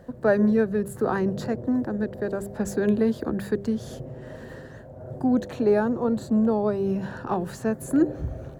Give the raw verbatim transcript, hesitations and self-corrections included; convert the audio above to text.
Bei mir willst du einchecken, damit wir das persönlich und für dich gut klären und neu aufsetzen.